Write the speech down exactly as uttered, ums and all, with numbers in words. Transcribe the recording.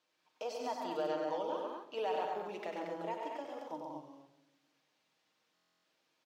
És nativa d'Angola i la República Democràtica del Congo.